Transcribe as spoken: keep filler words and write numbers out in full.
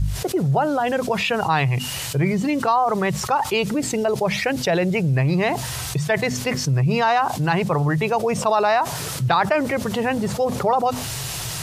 देखिए one liner question आए हैं रीजनिंग का और मैथ्स का, एक भी सिंगल क्वेश्चन चैलेंजिंग नहीं है, स्टैटिस्टिक्स नहीं आया, ना ही प्रोबेबिलिटी का कोई सवाल आया। डाटा इंटरप्रिटेशन जिसको थोड़ा बहुत